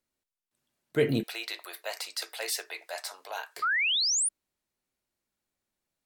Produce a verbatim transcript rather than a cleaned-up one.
Brittany pleaded with Betty to place a big bet on black.